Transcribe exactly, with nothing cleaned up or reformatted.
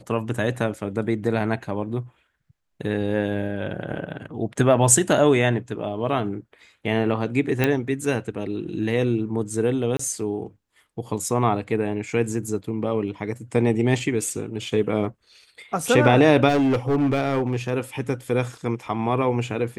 الاطراف بتاعتها، فده بيدي لها نكهة برضو. آه، وبتبقى بسيطة قوي يعني، بتبقى عبارة عن، يعني لو هتجيب ايطاليان بيتزا هتبقى اللي هي الموتزاريلا بس و... وخلصانة على كده يعني. شوية زيت زيتون بقى والحاجات التانية دي ماشي، بس مش هيبقى اصل مش هيبقى انا عليها بقى اللحوم بقى، ومش عارف حتت فراخ متحمرة ومش عارف